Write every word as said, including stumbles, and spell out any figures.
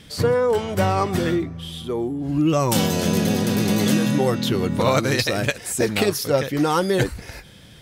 Sound I make so long. There's more to it, but oh, it's like, that kid stuff, okay. You know. I mean.